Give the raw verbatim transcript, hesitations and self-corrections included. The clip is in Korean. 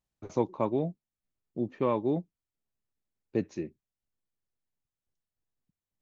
자석하고 우표하고 배지.